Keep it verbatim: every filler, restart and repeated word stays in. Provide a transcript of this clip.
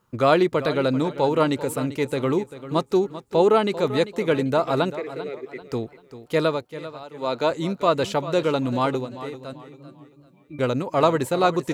ಗಾಳಿಪಟಗಳನ್ನು ಪೌರಾಣಿಕ ಸಂಕೇತಗಳು ಮತ್ತು ಪೌರಾಣಿಕ ವ್ಯಕ್ತಿಗಳಿಂದ ಅಲಂಕರಿಸಲಾಗುತ್ತಿತ್ತು. ಕೆಲವಕ್ಕೆ ಹಾರುವಾಗ ಇಂಪಾದ ಶಬ್ದಗಳನ್ನು ಮಾಡುವಂತೆ ತಂತಿಗಳನ್ನು ಅಳವಡಿಸಲಾಗುತ್ತಿತ್ತು.